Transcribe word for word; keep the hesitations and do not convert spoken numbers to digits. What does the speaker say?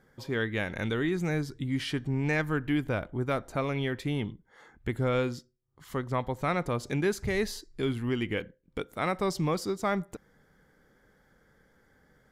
here again. And the reason is you should never do that without telling your team. Because, for example, Thanatos, in this case, it was really good. But Thanatos, most of the time,